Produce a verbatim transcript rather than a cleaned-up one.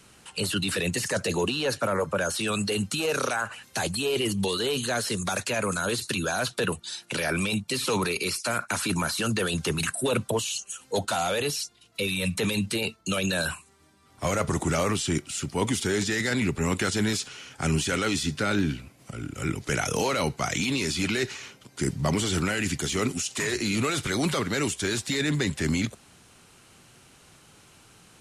en sus diferentes categorías para la operación de en tierra, talleres, bodegas, embarque de aeronaves privadas, pero realmente sobre esta afirmación de veinte mil cuerpos o cadáveres, evidentemente no hay nada. Ahora, procurador, se, supongo que ustedes llegan y lo primero que hacen es anunciar la visita al, al, al operador, a Opaín, y decirle que vamos a hacer una verificación. Usted, y uno les pregunta primero, ¿ustedes tienen veinte mil